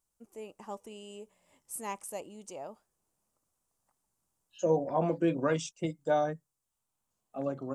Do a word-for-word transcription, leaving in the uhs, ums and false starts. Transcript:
th- healthy snacks that you do? So I'm a big rice cake guy. I like